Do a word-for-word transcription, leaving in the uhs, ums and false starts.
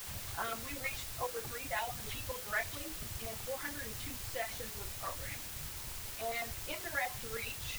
Um, we reached over three thousand people directly in four hundred two sessions of programming. And indirect reach